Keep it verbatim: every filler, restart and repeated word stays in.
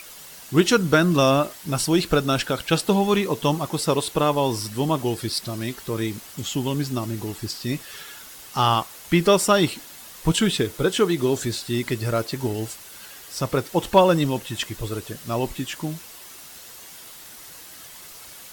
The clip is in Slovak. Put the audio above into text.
Richard Bandler na svojich prednáškach často hovorí o tom, ako sa rozprával s dvoma golfistami, ktorí sú veľmi známi golfisti, a pýtal sa ich: počujte, prečo vy golfisti, keď hráte golf, sa pred odpálením loptičky pozrete na loptičku,